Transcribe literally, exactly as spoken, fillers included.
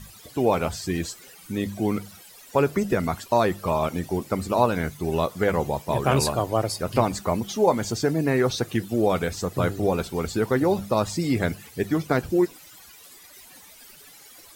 tuoda siis niin kuin paljon pitemmäksi aikaa niin kuin tämmöisellä alennetulla verovapaudella. Ja Tanskaan varsinkin. Ja Tanskaan, mutta Suomessa se menee jossakin vuodessa tai mm. puolessa vuodessa, joka johtaa siihen, että just näitä hui...